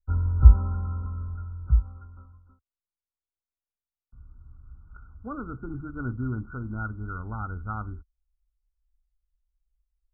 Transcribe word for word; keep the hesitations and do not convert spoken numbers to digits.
One of the things you're going to do in Trade Navigator a lot is obviously